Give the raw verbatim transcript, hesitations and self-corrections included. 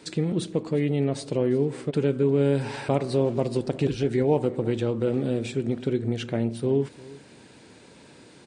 Wszystkim uspokojenie nastrojów, które były bardzo, bardzo takie żywiołowe, powiedziałbym, wśród niektórych mieszkańców.